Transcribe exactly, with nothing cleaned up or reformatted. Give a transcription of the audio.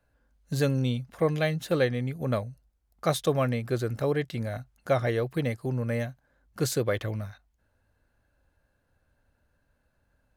जोंनि फ्रन्टलाइन सोलायनायनि उनाव कास्ट'मारनि गोजोनथाव रेटिंआ गाहायाव फैनायखौ नुनाया गोसो बायथावना।